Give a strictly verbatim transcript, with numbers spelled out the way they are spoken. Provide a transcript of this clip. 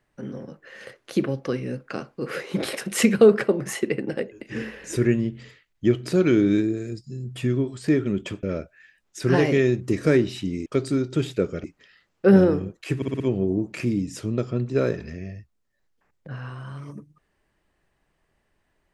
あの、規模というか、雰囲気が違うかもしれない。それによっつある中国政府の庁がそれだはい。けでかいし、かつ都市だから、うあのん。規模も大きい、そんな感じだよね。ああ。